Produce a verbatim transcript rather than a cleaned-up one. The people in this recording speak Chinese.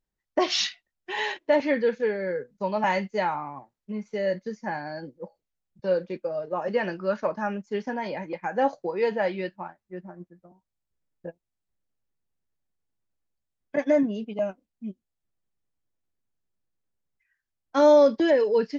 但是但是就是总的来讲，那些之前的这个老一点的歌手，他们其实现在也也还在活跃在乐团乐团之中。对，那那你比较，嗯，哦，对，我其